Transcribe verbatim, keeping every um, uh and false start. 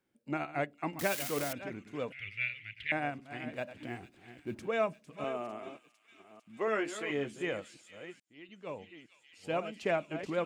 Now, I, I'm got to go down to the twelfth because my time, I ain't got the time. The twelfth uh, verse says this. Here you go. Seventh chapter, twelfth